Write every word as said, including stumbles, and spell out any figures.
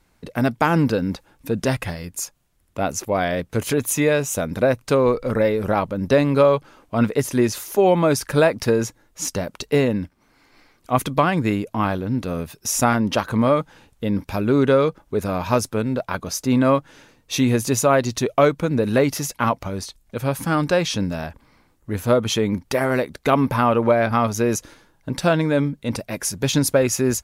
and abandoned for decades. That's why Patrizia Sandretto Re Rabendengo, one of Italy's foremost collectors, stepped in. After buying the island of San Giacomo in Paludo with her husband Agostino, she has decided to open the latest outpost of her foundation there, refurbishing derelict gunpowder warehouses and turning them into exhibition spaces